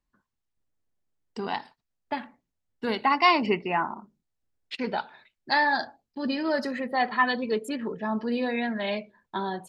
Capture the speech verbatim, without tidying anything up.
对，大对，大概是这样。是的，那布迪厄就是在他的这个基础上，布迪厄认为，呃，